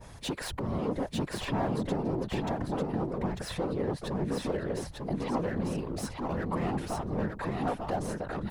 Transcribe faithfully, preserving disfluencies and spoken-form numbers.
She explained, she explained to the children the wax figures to the figures and tell their names, tell their grandfather, grandfather,